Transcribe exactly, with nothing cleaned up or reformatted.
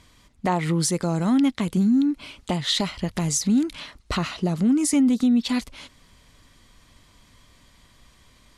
در روزگاران قدیم در شهر قزوین پهلوانی زندگی می‌کرد